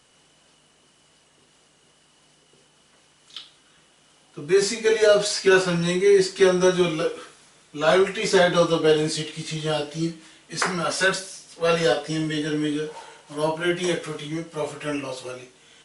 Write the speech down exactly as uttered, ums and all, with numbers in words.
तो बेसिकली आप क्या समझेंगे, इसके अंदर जो liability side of the balance sheet की चीजें आती हैं, इसमें असेट्स वाली आती हैं मेजर मेजर, और ऑपरेटिंग एक्टिविटी में प्रॉफिट एंड लॉस वाली।